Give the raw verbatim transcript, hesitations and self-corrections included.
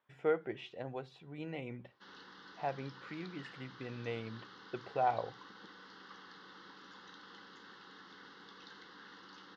refurbished and was renamed, having previously been named the Plough.